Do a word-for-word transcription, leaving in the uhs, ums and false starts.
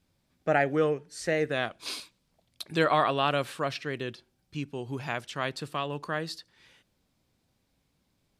But I will say that there are a lot of frustrated people who have tried to follow Christ.